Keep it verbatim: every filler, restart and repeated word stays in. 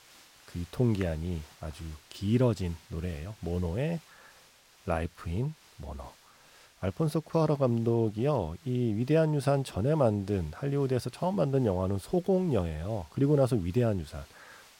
그 유통기한이 아주 길어진 노래예요. 모노의 라이프 인 모노. 알폰소 쿠아론 감독이요, 이 위대한 유산 전에 만든, 할리우드에서 처음 만든 영화는 소공녀예요. 그리고 나서 위대한 유산.